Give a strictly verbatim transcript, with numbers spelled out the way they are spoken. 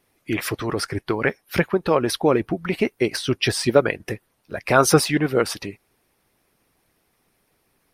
Il futuro scrittore frequentò le scuole pubbliche e, successivamente, la Kansas University.